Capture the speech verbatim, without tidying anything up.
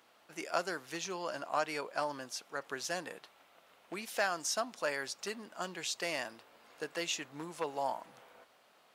of the other visual and audio elements represented, we found some players didn't understand that they should move along.